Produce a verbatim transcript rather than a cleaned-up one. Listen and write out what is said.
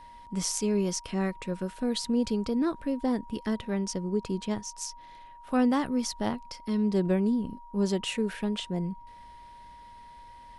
The serious character of a first meeting did not prevent the utterance of witty jests, for in that respect M. de Bernis was a true Frenchman.